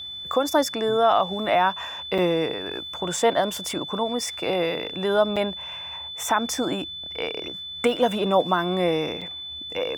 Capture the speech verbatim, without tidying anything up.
kunstnerisk leder, og hun er øh, producent, administrativ, økonomisk øh, leder, men samtidig øh, deler vi enormt mange øh,